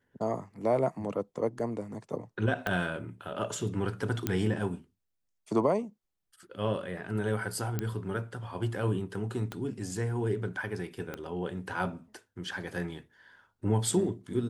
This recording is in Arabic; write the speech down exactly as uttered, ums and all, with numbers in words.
اه لا لا، مرتبات جامدة هناك طبعا. لا، آه، اقصد مرتبات قليله قوي. في دبي. اه يعني انا ليا واحد صاحبي بياخد مرتب عبيط قوي، انت ممكن تقول ازاي هو يقبل بحاجه زي كده، اللي هو انت عبد مش حاجه تانية، مم. ومبسوط.